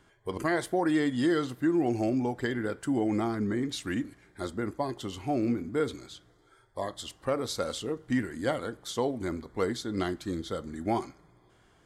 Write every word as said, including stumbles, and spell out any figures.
For the past forty-eight years, the funeral home located at two oh nine Main Street has been Fox's home and business. Fox's predecessor, Peter Yaddick, sold him the place in nineteen seventy-one.